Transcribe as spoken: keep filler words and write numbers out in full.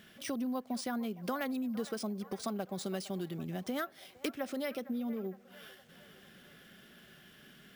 du mois concerné dans la limite de soixante-dix pour cent de la consommation de deux mille vingt et un est plafonné à quatre millions d'euros.